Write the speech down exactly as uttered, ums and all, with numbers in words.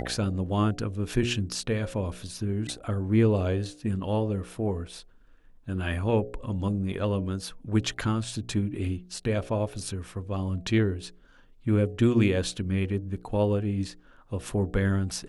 on the want of efficient staff officers are realized in all their force, and I hope among the elements which constitute a staff officer for volunteers, you have duly estimated the qualities of forbearance